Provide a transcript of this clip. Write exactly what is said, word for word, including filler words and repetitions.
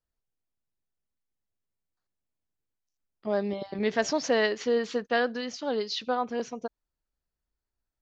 Ouais, mais mais de toute façon, c'est- c'est- cette période de l'histoire, elle est super intéressante.